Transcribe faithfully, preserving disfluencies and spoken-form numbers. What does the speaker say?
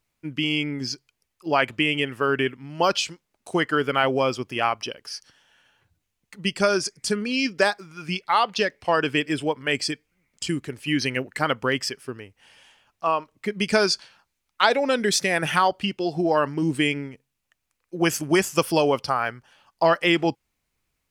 beings like being inverted much quicker than I was with the objects. Because to me, that the object part of it is what makes it too confusing. It kind of breaks it for me. Um, because I don't understand how people who are moving with with the flow of time are able